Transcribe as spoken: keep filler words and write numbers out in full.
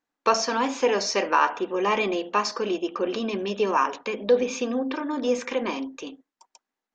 Possono essere osservati volare nei pascoli di colline medio-alte dove si nutrono di escrementi.